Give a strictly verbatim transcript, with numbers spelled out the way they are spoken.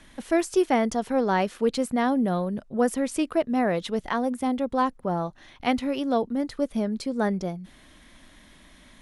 The first event of her life, which is now known, was her secret marriage with Alexander Blackwell and her elopement with him to London.